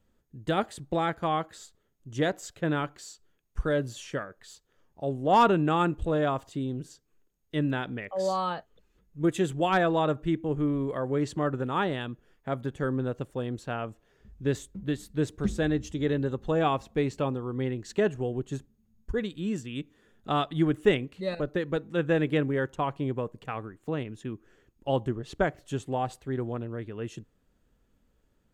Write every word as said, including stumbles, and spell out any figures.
Ducks, Blackhawks, Jets, Canucks, Preds, Sharks. A lot of non-playoff teams in that mix. A lot. Which is why a lot of people who are way smarter than I am have determined that the Flames have this this this percentage to get into the playoffs based on the remaining schedule, which is pretty easy, uh, you would think. Yeah. But they, but then again, we are talking about the Calgary Flames, who, all due respect, just lost three to one in regulation.